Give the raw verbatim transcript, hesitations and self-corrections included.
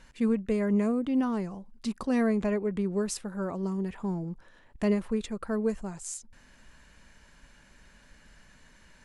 She would bear no denial, declaring that it would be worse for her alone at home than if we took her with us.